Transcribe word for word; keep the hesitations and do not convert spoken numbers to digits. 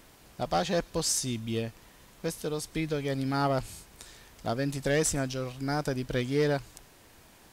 La pace è possibile. Questo è lo spirito che animava la ventitreesima giornata di preghiera